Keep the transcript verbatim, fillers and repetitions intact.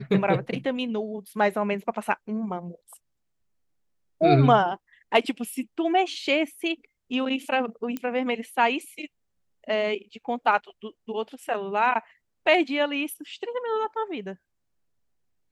Demorava trinta minutos, mais ou menos, pra passar uma música. Uhum. Uma! Aí, tipo, se tu mexesse e o, infra, o infravermelho saísse é, de contato do, do outro celular, perdia ali os trinta minutos da tua vida.